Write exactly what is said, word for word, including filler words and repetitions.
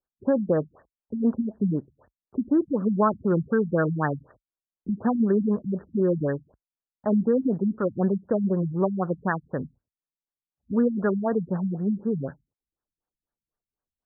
Tidbits and techniques to people who want to improve their lives, become leading-edge creators, and gain a deeper understanding of law of attraction. We are delighted to have you here.